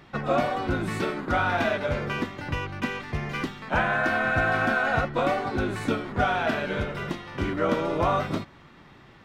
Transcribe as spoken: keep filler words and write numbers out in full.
Appaloosa rider, Appaloosa rider, we roll off